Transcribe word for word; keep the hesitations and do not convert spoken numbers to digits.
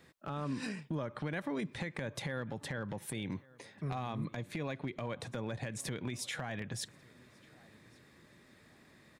Um, look, whenever we pick a terrible, terrible theme, mm-hmm. um, I feel like we owe it to the Litheads to at least try to describe.